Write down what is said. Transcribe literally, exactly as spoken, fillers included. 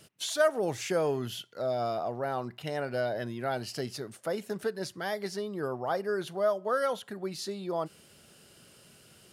several shows uh, around Canada and the United States. Faith and Fitness Magazine, you're a writer as well. Where else could we see you on?